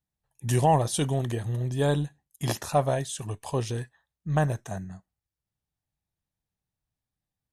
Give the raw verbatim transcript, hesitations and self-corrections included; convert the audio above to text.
Durant la Seconde Guerre mondiale, il travaille sur le projet Manhattan.